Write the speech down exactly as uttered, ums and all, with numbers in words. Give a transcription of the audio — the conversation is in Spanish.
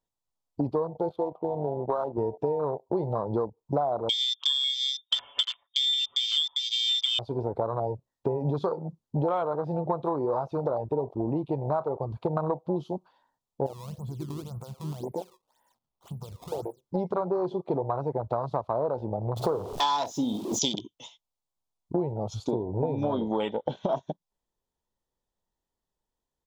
Y todo empezó con un guayeteo. Uy, no, yo, la verdad, eso que sacaron ahí. Te- yo, so- yo la verdad casi no encuentro videos así donde la gente lo publique ni nada, pero cuando es que el man lo puso, o no, entonces yo tuve que cantar esos maricas, súper chévere. Y tras de eso, que los manes se cantaban zafaderas, y más no fue. Ah, sí, sí. Uy, no, eso estuvo muy Muy malo. bueno.